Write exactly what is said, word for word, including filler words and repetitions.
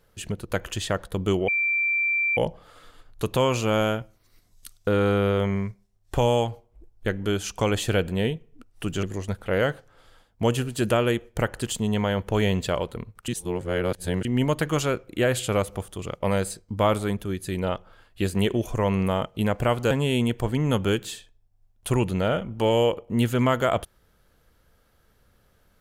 byśmy to tak czy siak to było, to to, że ym, po jakby szkole średniej, tudzież w różnych krajach, młodzi ludzie dalej praktycznie nie mają pojęcia o tym. Mimo tego, że ja jeszcze raz powtórzę, ona jest bardzo intuicyjna, jest nieuchronna i naprawdę jej nie powinno być trudne, bo nie wymaga